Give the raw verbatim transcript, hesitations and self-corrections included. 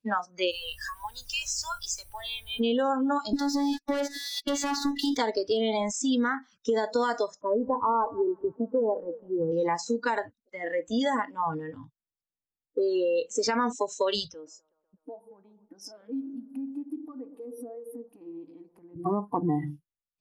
de jamón y queso y se ponen en el horno, entonces después esa azuquita que tienen encima queda toda tostadita. Ah, y el quesito derretido y el azúcar derretida, no, no, no. Eh, se llaman fosforitos. Fosforitos. ¿Y qué, qué tipo de queso es el que, el que le puedo poner?